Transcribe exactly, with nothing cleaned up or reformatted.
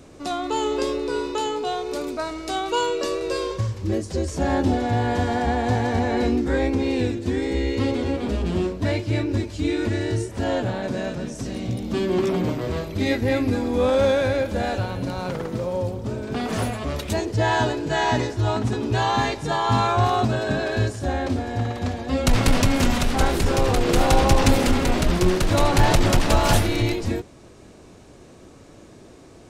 Mister Sandman, bring me a dream. Make him the cutest that I've ever seen. Give him the word that I'm not a rover. Then tell him that his lonesome nights are over. Sandman, I'm so alone, don't have nobody to